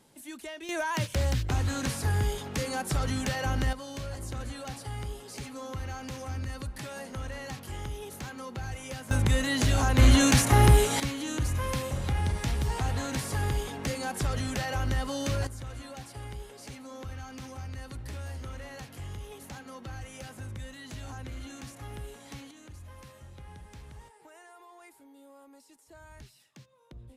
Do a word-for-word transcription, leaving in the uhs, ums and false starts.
If you can't be right, yeah, I do the same thing. I told you that I never would. I told you I changed, even when I knew I never could. Know that I can't find nobody else as good as you. I need you to stay, I need you to stay. I do the same thing. I told you that I never would. I told you I changed, even when I knew I never could. Know that I can't find nobody else as good as you. I need you to stay, I need you to stay. When I'm away from you, I miss your touch.